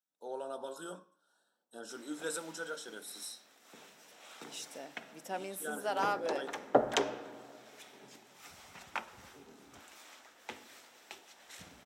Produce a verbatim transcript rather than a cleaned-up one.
Oğlana bakıyorum. Yani şöyle üflesem uçacak şerefsiz. İşte vitaminsizler yani, abi. Olay.